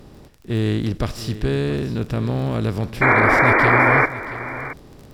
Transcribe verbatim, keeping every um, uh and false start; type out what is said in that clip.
Et il participait notamment à l'aventure de la Fnac